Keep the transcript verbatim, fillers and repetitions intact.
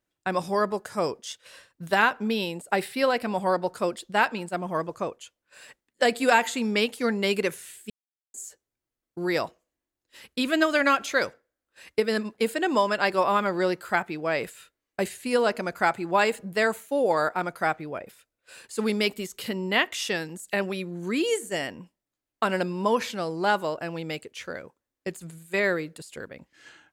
I'm a horrible coach. That means I feel like I'm a horrible coach. That means I'm a horrible coach. Like you actually make your negative feelings real, even though they're not true. If in, if in a moment I go, oh, I'm a really crappy wife, I feel like I'm a crappy wife, therefore I'm a crappy wife. So we make these connections and we reason on an emotional level and we make it true. It's very disturbing.